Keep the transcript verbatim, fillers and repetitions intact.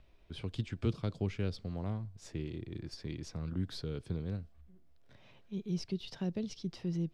sur qui tu peux te raccrocher à ce moment-là, c'est, c'est, c'est un luxe phénoménal. Et est-ce que tu te rappelles ce qui te faisait